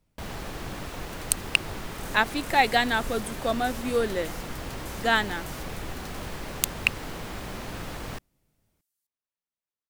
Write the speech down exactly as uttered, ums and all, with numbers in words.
Afi kae Ghana ƒe dukɔmeviwo le? Ghana.